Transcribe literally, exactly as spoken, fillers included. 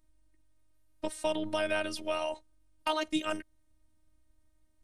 befuddled by that as well. I like the under